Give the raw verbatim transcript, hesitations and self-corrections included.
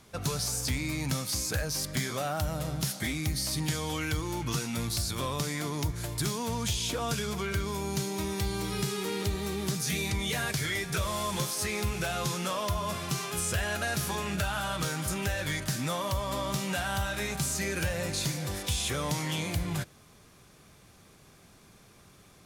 Я постійно все співав, пісню улюблену свою, ту, що люблю. Дім, як відомо всім давно, це не фундамент, не вікно, навіть ці речі, що в нім.